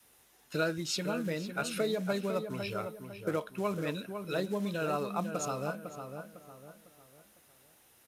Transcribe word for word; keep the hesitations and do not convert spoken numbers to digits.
Tradicionalment es feia amb aigua de pluja, però actualment l'aigua mineral envasada